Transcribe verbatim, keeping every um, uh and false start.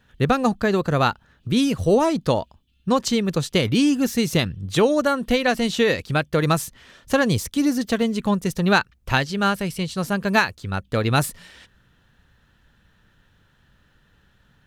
レバンガ北海道からは B ホワイトのチームとしてリーグ推薦ジョーダン・テイラー選手決まっております。さらにスキルズチャレンジコンテストには田島朝日選手の参加が決まっております。